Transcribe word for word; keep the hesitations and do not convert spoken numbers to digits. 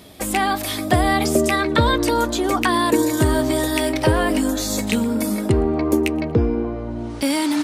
But it's time I told you I don't love you like I used to.